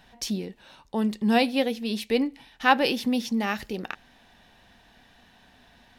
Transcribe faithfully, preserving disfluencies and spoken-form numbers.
Thiel. Und neugierig wie ich bin, habe ich mich nach dem